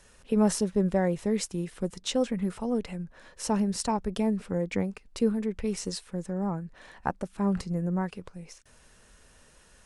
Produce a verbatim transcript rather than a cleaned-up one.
He must have been very thirsty, for the children who followed him saw him stop again for a drink two hundred paces further on, at the fountain in the marketplace.